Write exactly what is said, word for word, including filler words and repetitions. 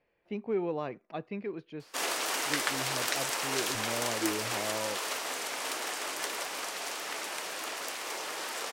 I think we were like, I think it was just we, we had absolutely no idea how